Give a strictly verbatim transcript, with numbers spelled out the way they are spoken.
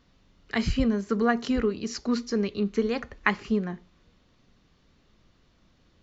афина заблокируй искусственный интеллект афина